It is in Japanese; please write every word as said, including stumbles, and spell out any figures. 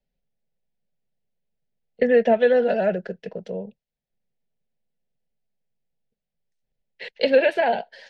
え、それ食べながら歩くってこと？え、それさ、